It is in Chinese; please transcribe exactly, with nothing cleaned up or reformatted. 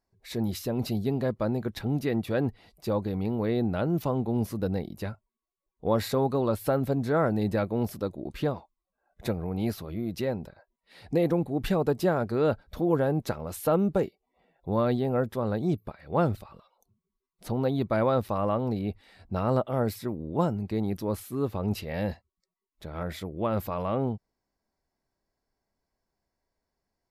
是你相信应该把那个承建权交给名为南方公司的那一家。我收购了三分之二那家公司的股票，正如你所预见的，那种股票的价格突然涨了三倍，我因而赚了一百万法郎。从那一百万法郎里拿了二十五万给你做私房钱，这二十五万法郎